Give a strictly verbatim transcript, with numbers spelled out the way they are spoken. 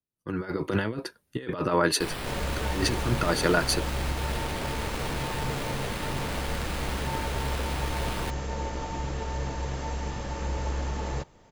On väga põnevad ja ebatavalised, tõeliselt fantaasialähedased.